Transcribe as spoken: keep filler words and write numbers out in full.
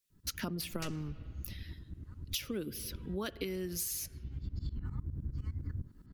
comes from truth. What is